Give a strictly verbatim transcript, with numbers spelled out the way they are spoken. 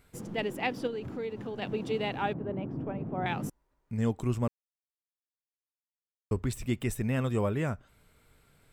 That is absolutely critical that we do that over the next twenty-four hours. Νέο κρούσμα εντοπίστηκε και στη Νέα Νότια Ουαλία.